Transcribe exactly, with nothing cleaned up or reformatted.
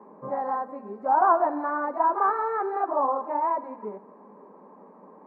Jara sigi jara bɛ na jama ne b'o kɛ di